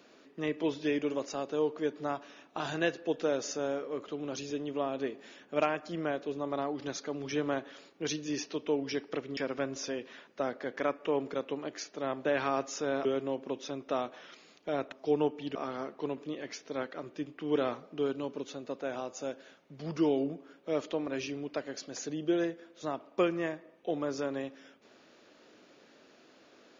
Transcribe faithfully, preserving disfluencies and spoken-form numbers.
nejpozději do dvacátého května a hned poté se k tomu nařízení vlády vrátíme. To znamená, už dneska můžeme říct s jistotou, že k prvnímu červenci tak kratom, kratom extra, T H C do jednoho procenta, konopí a konopný extrakt, antintura do jednoho procenta T H C budou v tom režimu tak, jak jsme slíbili, to znamená plně omezeny.